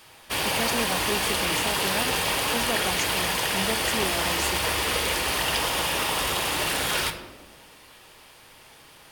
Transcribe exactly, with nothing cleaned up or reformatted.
Ikasle bakoitzeko izatea ez da gastua, inbertsioa baizik.